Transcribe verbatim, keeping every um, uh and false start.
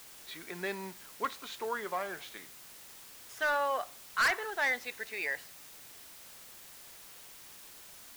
So, and then, what's the story of Ironseed? So, I've been with Ironseed for two years.